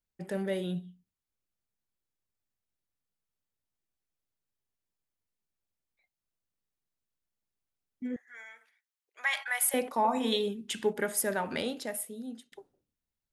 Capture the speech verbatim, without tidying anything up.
também. Uhum. Mas, mas você corre, tipo, profissionalmente, assim, tipo.